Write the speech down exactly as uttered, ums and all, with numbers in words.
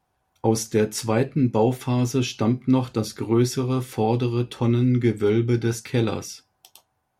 Aus der zweiten Bauphase stammt noch das größere vordere Tonnengewölbe des Kellers.